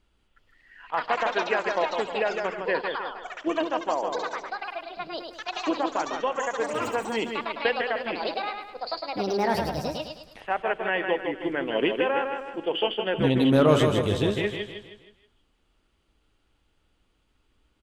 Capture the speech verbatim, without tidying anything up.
Αυτά τα παιδιά δεκαοκτώ χιλιάδες μαθητές, πού θα τα πάω? Πού θα πάνε? δώδεκα παιδικοί σταθμοί, πέντε καπί. Με ενημερώσατε κι εσείς. Θα πρέπει να ειδοποιηθούμε νωρίτερα, ούτως ώστε να ειδοποιηθούμε. Με ενημερώσατε κι εσείς.